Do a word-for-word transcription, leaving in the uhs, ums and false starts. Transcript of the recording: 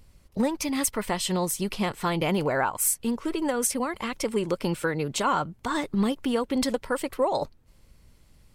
LinkedIn has professionals you can't find anywhere else, including those who aren't actively looking for a new job, but might be open to the perfect role.